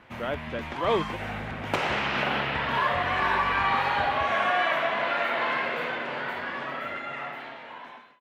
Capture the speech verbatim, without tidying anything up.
Drive, set, throws.